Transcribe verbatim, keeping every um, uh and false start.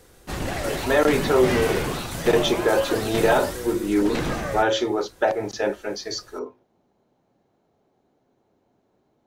Mary told me that she got to meet up with you while she was back in San Francisco.